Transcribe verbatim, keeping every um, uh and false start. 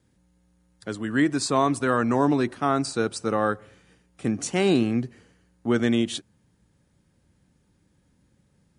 As we read the Psalms, there are normally concepts that are contained within each